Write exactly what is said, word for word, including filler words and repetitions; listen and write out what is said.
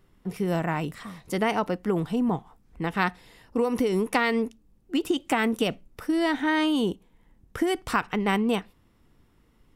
มันคืออะไรจะได้เอาไปปรุงให้เหมาะนะคะรวมถึงการวิธีการเก็บเพื่อให้พืชผักอันนั้นเนี่ย